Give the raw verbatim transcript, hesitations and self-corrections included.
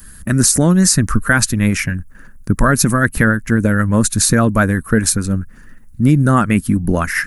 And the slowness and procrastination, the parts of our character that are most assailed by their criticism, need not make you blush.